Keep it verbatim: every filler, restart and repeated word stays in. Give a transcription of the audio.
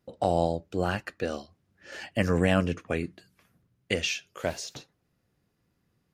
all black bill and rounded whitish crest.